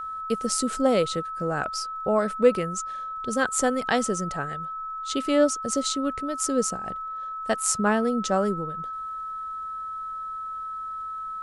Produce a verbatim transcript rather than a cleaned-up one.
if the souffle should collapse, or if Wiggins does not send the ices in time, she feels as if she would commit suicide, that smiling, jolly woman.